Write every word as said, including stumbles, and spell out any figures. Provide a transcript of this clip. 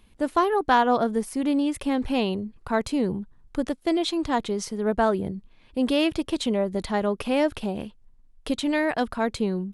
The final battle of the Sudanese campaign, Khartoum, put the finishing touches to the rebellion and gave to Kitchener the title K of K, Kitchener of Khartoum.